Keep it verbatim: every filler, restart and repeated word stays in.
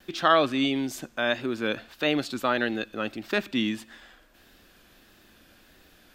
Charles Eames, uh, who was a famous designer in the nineteen fifties,